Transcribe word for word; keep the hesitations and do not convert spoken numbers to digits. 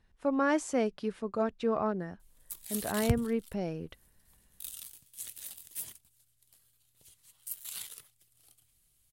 For my sake you forgot your honor, and I am repaid.